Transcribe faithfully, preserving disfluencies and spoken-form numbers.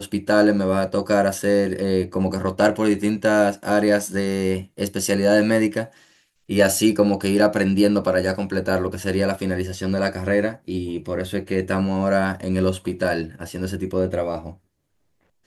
hospitales me va a tocar hacer eh, como que rotar por distintas áreas de especialidades médicas y así como que ir aprendiendo para ya completar lo que sería la finalización de la carrera y por eso es que estamos ahora en el hospital haciendo ese tipo de trabajo.